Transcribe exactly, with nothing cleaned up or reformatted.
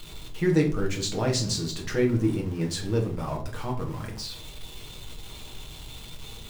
Here they purchased licenses to trade with the Indians who live about the copper mines.